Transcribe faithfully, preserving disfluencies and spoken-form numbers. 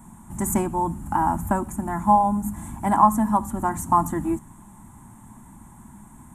disabled uh, folks in their homes, and it also helps with our sponsored youth.